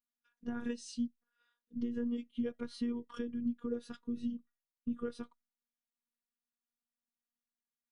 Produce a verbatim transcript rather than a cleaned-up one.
Un récit des années qu'il a passées auprès de Nicolas Sarkozy. Nicolas Sarkozy.